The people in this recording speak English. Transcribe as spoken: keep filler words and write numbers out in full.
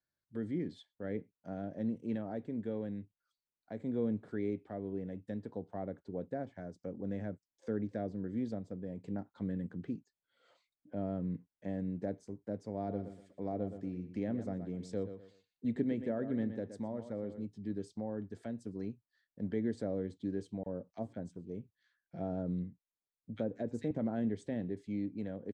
reviews, right? Uh, and you know, I can go and I can go and create probably an identical product to what Dash has, but when they have thirty thousand reviews on something, I cannot come in and compete. Um, and that's that's a lot of a lot of the the Amazon game. So you could make the argument that smaller sellers need to do this more defensively, and bigger sellers do this more offensively. Um, but at the same time, I understand if you you know if